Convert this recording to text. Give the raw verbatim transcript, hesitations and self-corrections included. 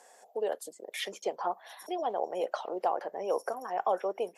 忽略了自己的身体健康。另外呢，我们也考虑到可能有刚来澳洲定